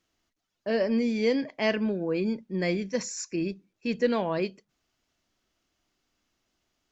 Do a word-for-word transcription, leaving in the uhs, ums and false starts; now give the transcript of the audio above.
Yn un er mwyn neu ddysgu hyd yn oed